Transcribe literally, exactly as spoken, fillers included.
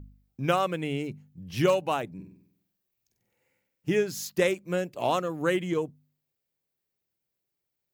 nominee, Joe Biden. His statement on a radio